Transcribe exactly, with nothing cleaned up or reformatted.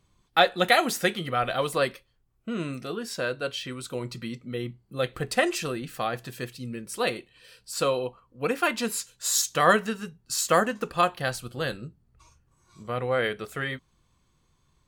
I like I was thinking about it. I was like, hmm, Lily said that she was going to be maybe like potentially five to fifteen minutes late. So what if I just started the, started the podcast with Lynn? By the way, the three